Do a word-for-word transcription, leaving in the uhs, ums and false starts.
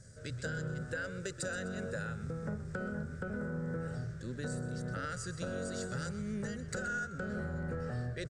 Bethanien Damm, Bethanien Damm. Du bist die Straße, die sich wandeln kann.